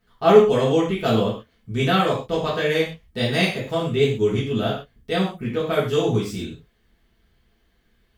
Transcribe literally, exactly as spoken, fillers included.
আৰু পৰৱৰ্তী কালত বিনা ৰক্তপাতেৰে তেনে এখন দেশ গঢ়ি তোলাত তেওঁ কৃতকাৰ্যও হৈছিল।